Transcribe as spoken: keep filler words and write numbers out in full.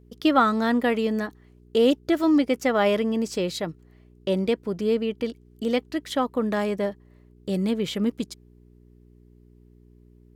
എനിക്ക് വാങ്ങാൻ കഴിയുന്ന ഏറ്റവും മികച്ച വയറിംഗിന് ശേഷം എൻറെ പുതിയ വീട്ടിൽ ഇലക്ട്രിക് ഷോക്ക് ഉണ്ടായത് എന്നെ വിഷമിപ്പിച്ചു.